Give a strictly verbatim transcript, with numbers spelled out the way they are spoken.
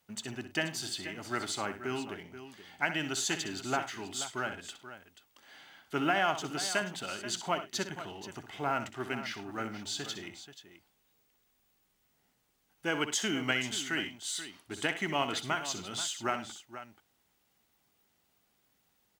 in the density of riverside building and in the city's lateral spread. The layout of the centre is quite typical of the planned provincial Roman city. There were two main streets. The Decumanus Maximus ran